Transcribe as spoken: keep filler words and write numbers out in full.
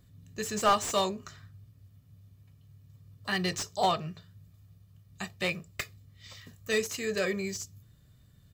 This is our song. And it's on. I think. Those two are the only